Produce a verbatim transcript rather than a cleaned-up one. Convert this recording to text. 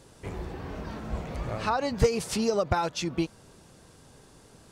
How did they feel about you being